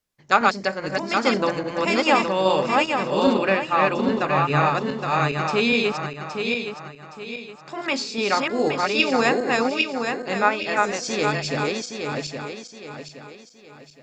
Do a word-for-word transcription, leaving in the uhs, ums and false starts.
나는 진짜 근데 톰미제는 너무 팬이어서 하이언 모든 노래를 다 듣는단 말이야. 맞는다. 제일 제일 제일 톰메시라고 C O M L O U M M I S C H